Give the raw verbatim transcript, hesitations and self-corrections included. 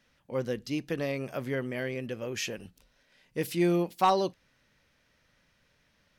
or the deepening of your Marian devotion. If you follow